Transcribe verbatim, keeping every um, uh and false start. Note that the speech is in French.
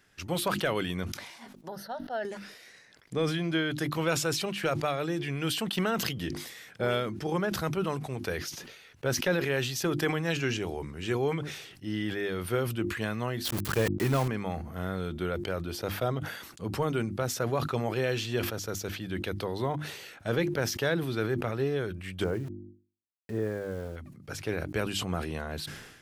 Bonsoir Caroline. Bonsoir Paul. Dans une de tes conversations, tu as parlé d'une notion qui m'a intrigué. Euh, pour remettre un peu dans le contexte, Pascal réagissait au témoignage de Jérôme. Jérôme, il est veuf depuis un an, il souffrait énormément hein, de la perte de sa femme, au point de ne pas savoir comment réagir face à sa fille de quatorze ans. Avec Pascal, vous avez parlé du deuil. Et euh, Pascal a perdu son mari. Hein, elle...